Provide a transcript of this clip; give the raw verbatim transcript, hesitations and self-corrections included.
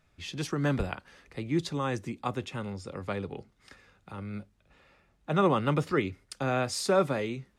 You should just remember that. Okay, utilize the other channels that are available. Um, another one, number three, uh, survey